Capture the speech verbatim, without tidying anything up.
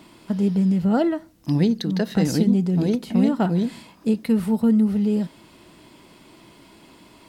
des bénévoles. Oui, tout à fait. Passionnés oui. de lecture. Oui, oui, oui. Et que vous renouvelez